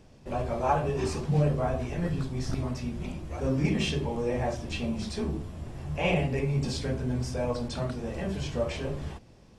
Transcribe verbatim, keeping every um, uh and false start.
Like a lot of it is supported by the images we see on T V. Right. The leadership over there has to change too. And they need to strengthen themselves in terms of their infrastructure.